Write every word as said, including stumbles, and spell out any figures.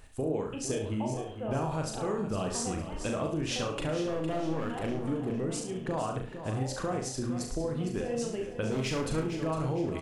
For, said he, thou hast earned thy sleep, and others shall carry on thy work, and reveal the mercy of God and his Christ to these poor heathens, that they shall turn to God wholly,